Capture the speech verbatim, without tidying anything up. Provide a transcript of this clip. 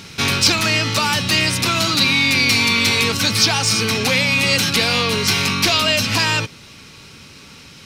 To live by this belief, that's just the way it goes. Call it happy.